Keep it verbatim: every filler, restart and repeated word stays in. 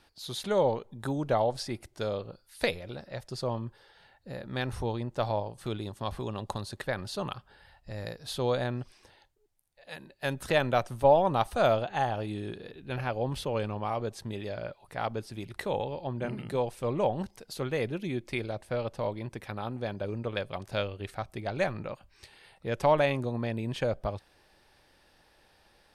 så slår goda avsikter fel eftersom eh, människor inte har full information om konsekvenserna. Eh, så en, en, en trend att varna för är ju den här omsorgen om arbetsmiljö och arbetsvillkor. Om den mm. går för långt så leder det ju till att företag inte kan använda underleverantörer i fattiga länder. Jag talade en gång med en inköpare